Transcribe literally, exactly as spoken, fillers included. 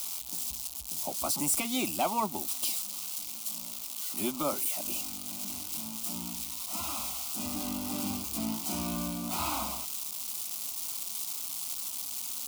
Hoppas ni ska gilla vår bok. Nu börjar vi.